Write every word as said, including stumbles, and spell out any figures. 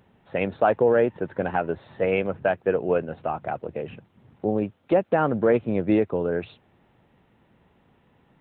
same cycle rates, it's going to have the same effect that it would in a stock application. When we get down to braking a vehicle, there's